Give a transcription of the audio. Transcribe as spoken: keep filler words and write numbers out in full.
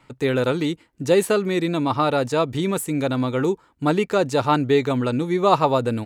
ನೂರಮೂವತ್ತೇಳರಲ್ಲಿ, ಜೈಸಲ್ಮೇರಿನ ಮಹಾರಾಜ ಭೀಮಸಿಂಗನ ಮಗಳು ಮಲಿಕಾ ಜಹಾನ್ ಬೇಗಂಳನ್ನು ವಿವಾಹವಾದನು.